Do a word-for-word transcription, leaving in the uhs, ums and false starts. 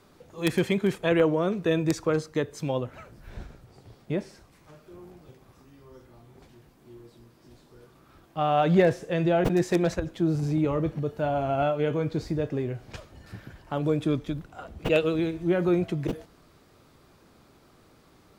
if you think with area one, then the squares get smaller. Yes? Aren't there only like three origami with zeros and three squared? Uh, yes, and they are in the same S L two Z orbit, but uh, we are going to see that later. I'm going to, to uh, yeah, we are going to get